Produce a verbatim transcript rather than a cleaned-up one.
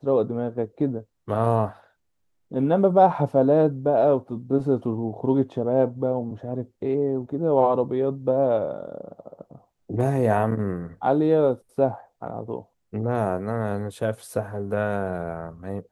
تروق دماغك كده. اه. انما بقى حفلات بقى وتتبسط وخروجة شباب بقى ومش عارف ايه وكده وعربيات بقى لا يا عم. عالية السهل على طول. لا انا انا شايف الساحل ده